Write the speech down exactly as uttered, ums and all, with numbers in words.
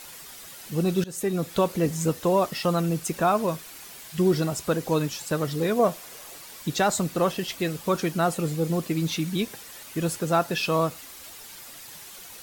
Вони дуже сильно топлять за те, що нам не цікаво, дуже нас переконують, що це важливо, і часом трошечки хочуть нас розвернути в інший бік і розказати, що